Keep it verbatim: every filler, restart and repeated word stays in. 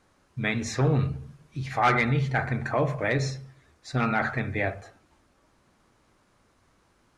Mein Sohn, ich frage nicht nach dem Kaufpreis, sondern nach dem Wert.